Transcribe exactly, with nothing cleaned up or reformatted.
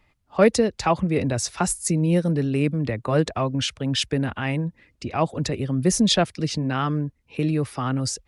Heute tauchen wir in das faszinierende Leben der Goldaugenspringspinne ein, die auch unter ihrem wissenschaftlichen Namen Heliophanus